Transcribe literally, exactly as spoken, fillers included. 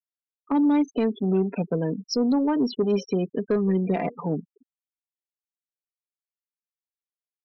Online scams remain prevalent, so no one is really safe even when they're at home.